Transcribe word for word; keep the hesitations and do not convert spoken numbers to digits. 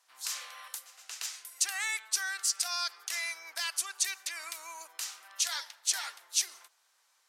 Take turns talking, that's what you do. Chug, chug, chew.